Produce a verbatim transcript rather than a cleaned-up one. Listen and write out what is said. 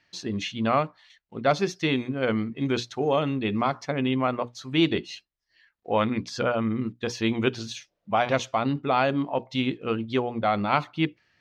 in China. Und das ist den ähm, Investoren, den Marktteilnehmern noch zu wenig. Und ähm, deswegen wird es weiter spannend bleiben, ob die Regierung da nachgibt.